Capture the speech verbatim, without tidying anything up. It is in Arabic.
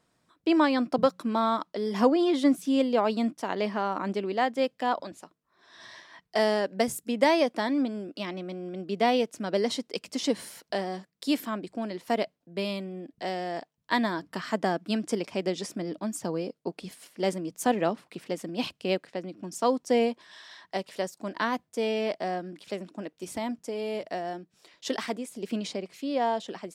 بما ينطبق مع الهوية الجنسية اللي عينت عليها عند الولادة كأنثى. أه بس بداية من يعني من من بداية ما بلشت اكتشف أه كيف عم بيكون الفرق بين أه أنا كحدا بيمتلك هيدا الجسم الأنثوي وكيف لازم يتصرف وكيف لازم يحكي وكيف لازم يكون صوتي، أه كيف لازم تكون قعدتي، أه كيف لازم تكون ابتسامتي، أه شو الأحاديث اللي فيني شارك فيها، شو الأحاديث